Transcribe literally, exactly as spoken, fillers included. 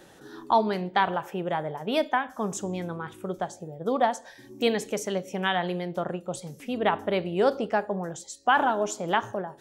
Aumentar la fibra de la dieta, consumiendo más frutas y verduras. Tienes que seleccionar alimentos ricos en fibra prebiótica como los espárragos, el ajo, la